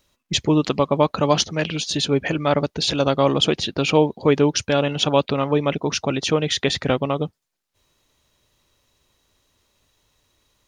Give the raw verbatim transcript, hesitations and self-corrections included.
Mis puudutab aga Vakra vastumeelsust, siis võib Helme arvates selle taga olla sotside soov hoida uks pealinnas avatuna võimalikuks koalitsiooniks Keskerakonnaga.